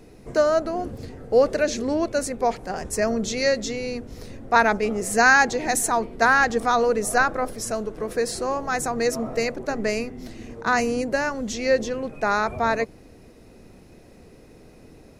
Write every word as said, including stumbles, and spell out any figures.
Outras lutas importantes. É um dia de parabenizar, de ressaltar, de valorizar a profissão do professor, mas ao mesmo tempo também ainda um dia de lutar para